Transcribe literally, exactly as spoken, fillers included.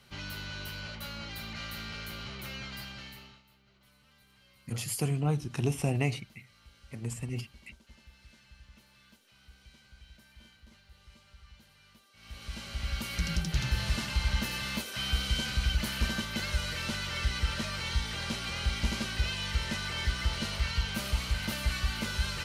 مانشستر يونايتد كان لسه ناشئ. كان لسه ناشئ.